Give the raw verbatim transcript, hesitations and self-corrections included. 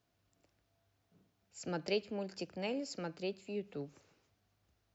смотреть мультик нелли смотреть в ютуб